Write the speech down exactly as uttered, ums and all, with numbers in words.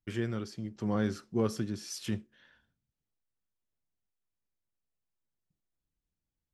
gênero assim que tu mais gosta de assistir?